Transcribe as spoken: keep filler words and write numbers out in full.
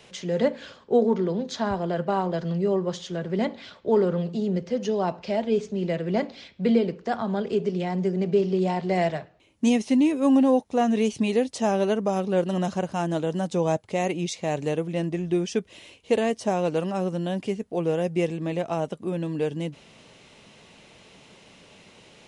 Çülere ogurluğun çağılar bağlarının yol başçıları bilen olorun iýmite jogapkär resmiler bilen bilelikde amal edilýändigini belliýärler. Nefsini öňüne oklan resmiler çağılar bağlarının naharhanalarına jogapkär işgärleri bilen dil döşüp her çağılaryň agzyndan kesip olara berilmeli azyk önümlerini